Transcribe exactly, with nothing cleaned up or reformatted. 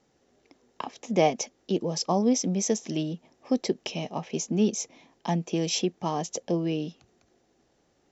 after that it was always Missus Lee who took care of his needs until she passed away